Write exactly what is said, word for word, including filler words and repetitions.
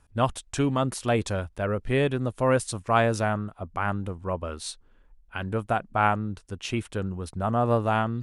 Not two months later there appeared in the forests of Ryazan a band of robbers, and of that band the chieftain was none other than